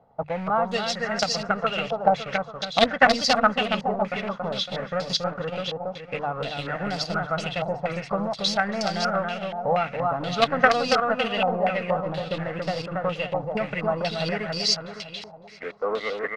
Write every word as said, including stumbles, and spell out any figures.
Ben Marvel işte tanto de los casos, aunque también se han podido cumplir con retos concretos de la en algunas zonas básicas del país como San Leonardo o África. Nos lo ha contado yo jefe de la unidad de coordinación médica de equipos de atención primaria Javier X. De todos los